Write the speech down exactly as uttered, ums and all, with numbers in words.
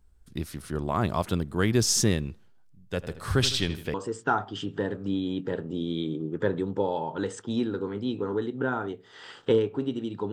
if, if you're lying, often the greatest sin that the Christian faces. Se stacchi ci perdi, perdi, perdi un po' le skill, come dicono quelli bravi, e quindi devi